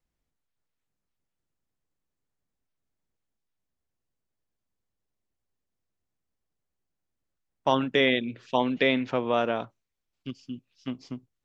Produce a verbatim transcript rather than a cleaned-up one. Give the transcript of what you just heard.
Fountain, fountain, फव्वारा।